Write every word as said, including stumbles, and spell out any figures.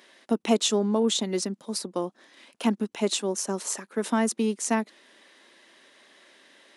perpetual motion is impossible. Can perpetual self-sacrifice be exact?